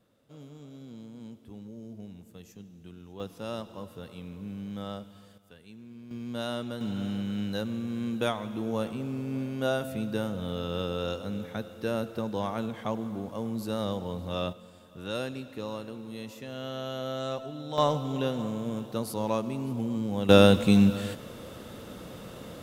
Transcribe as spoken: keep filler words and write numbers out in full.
فأنتموهم فشدوا الوثاق فإما فإما منا بعد وإما فداء حتى تضع الحرب أوزارها ذلك ولو يشاء الله لانتصر منهم ولكن